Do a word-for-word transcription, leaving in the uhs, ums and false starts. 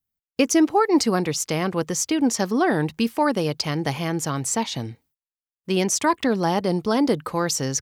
It's important to understand what the students have learned before they attend the hands-on session. The instructor-led and blended courses